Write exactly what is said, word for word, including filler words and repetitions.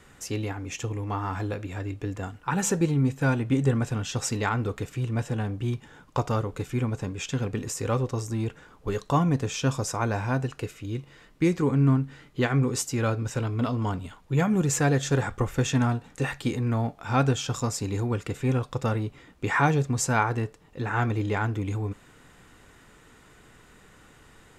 اللي عم يشتغلوا معها هلا بهذه البلدان. على سبيل المثال بيقدر مثلا الشخص اللي عنده كفيل مثلا بقطر وكفيله مثلا بيشتغل بالاستيراد وتصدير وإقامة الشخص على هذا الكفيل، بيقدروا انهم يعملوا استيراد مثلا من ألمانيا ويعملوا رسالة شرح بروفيشنال تحكي انه هذا الشخص اللي هو الكفيل القطري بحاجة مساعدة العامل اللي عنده اللي هو